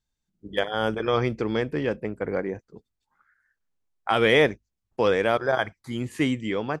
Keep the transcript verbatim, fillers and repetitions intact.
Ya de los instrumentos ya te encargarías tú. A ver, poder hablar quince idiomas